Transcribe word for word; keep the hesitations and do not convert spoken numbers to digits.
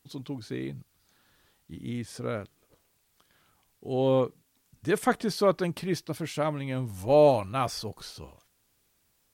som tog sig in i Israel. Och det är faktiskt så att den kristna församlingen varnas också